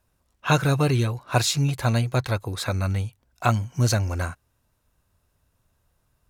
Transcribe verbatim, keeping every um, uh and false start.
हाग्राबारियाव हारसिङै थानाय बाथ्राखौ सान्नानै आं मोजां मोना।